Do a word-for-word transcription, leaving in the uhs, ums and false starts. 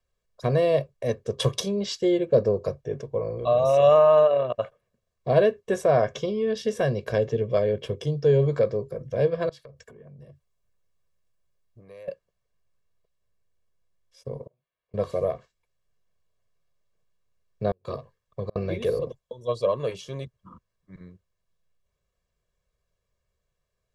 金、えっと、貯金しているかどうかっていうところの部分ですよ。ああ、あれってさ、金融資産に変えてる場合を貯金と呼ぶかどうかでだいぶ話変わってくるやんね。ね。そう。だから、なんか、わかんないけど、技術だと換算したらあんな一瞬で、うん。